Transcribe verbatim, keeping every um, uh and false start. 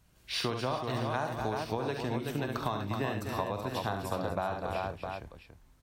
شجاع انقدر خوشقوله که میتونه کاندید انتخابات چند سال بعد باشه.